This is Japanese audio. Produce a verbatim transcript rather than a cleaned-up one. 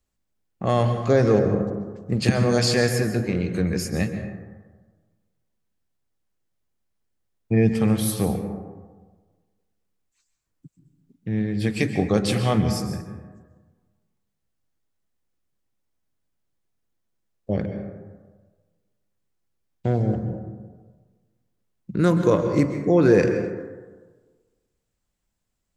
ああ、北海道、日ハムが試合するときに行くんですね。えー、楽しそう。えー、じゃあ結構ガチファンですね。はい。うん。なんか、一方で、